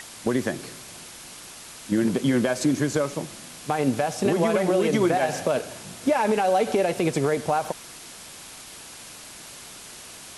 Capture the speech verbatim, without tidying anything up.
What do you think? You inv you investing in Truth Social? By investing in it, well, I don't really invest, invest, but yeah, I mean, I like it. I think it's a great platform.